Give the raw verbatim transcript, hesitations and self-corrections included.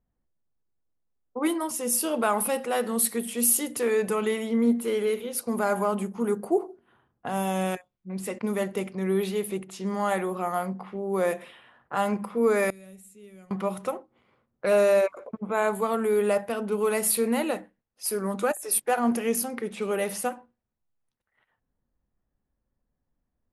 Oui, non, c'est sûr. Bah, en fait, là, dans ce que tu cites, euh, dans les limites et les risques, on va avoir du coup le coût. Euh, donc, cette nouvelle technologie, effectivement, elle aura un coût, euh, un coût euh, assez euh, important. Euh, on va avoir le, la perte de relationnel. Selon toi, c'est super intéressant que tu relèves ça.